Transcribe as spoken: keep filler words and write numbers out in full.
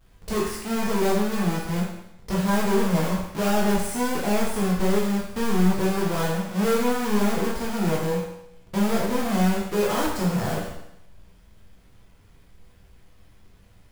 to excuse a loving movement, to hide in hell, while they see us in burden freely from the one, moving lightly to the other, and what we have, they ought to have.